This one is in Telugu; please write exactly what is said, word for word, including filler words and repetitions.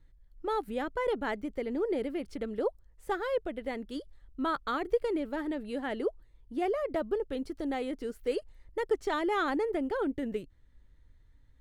మా వ్యాపార బాధ్యతలను నెరవేర్చడంలో సహాయపడటానికి మా ఆర్థిక నిర్వహణ వ్యూహాలు ఎలా డబ్బును పెంచుతున్నాయో చూస్తే నాకు చాలా ఆనందంగా ఉంటుంది.